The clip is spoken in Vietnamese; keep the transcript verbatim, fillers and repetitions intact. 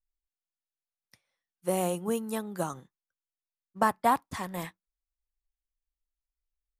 Về nguyên nhân gần, Badattana.